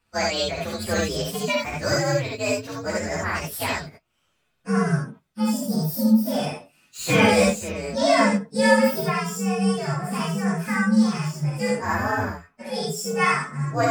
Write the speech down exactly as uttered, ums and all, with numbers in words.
我这个中秋节其实很多都是跟中国的文化很像的。嗯，还是挺亲切。是是。因为因为我喜欢吃那种不是还是那种汤面啊什么，就可以吃到。我